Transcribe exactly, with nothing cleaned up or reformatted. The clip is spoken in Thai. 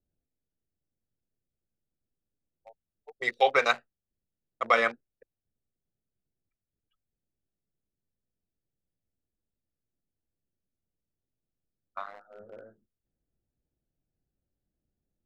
มีครบเลยนะอบายมุขอ่า